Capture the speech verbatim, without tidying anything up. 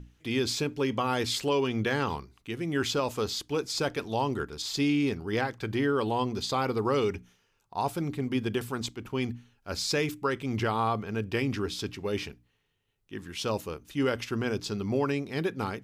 is simply by slowing down, giving yourself a split second longer to see and react to deer along the side of the road often can be the difference between a safe braking job and a dangerous situation. Give yourself a few extra minutes in the morning and at night